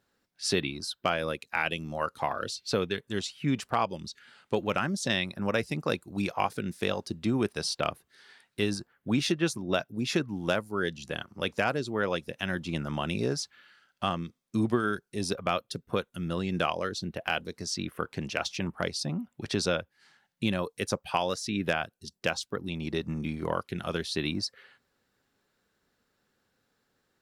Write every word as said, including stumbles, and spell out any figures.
cities by like adding more cars. So there, there's huge problems. But what I'm saying, and what I think like we often fail to do with this stuff, is we should just let we should leverage them. Like that is where like the energy and the money is. Um, Uber is about to put a million dollars into advocacy for congestion pricing, which is a, you know, it's a policy that is desperately needed in New York and other cities.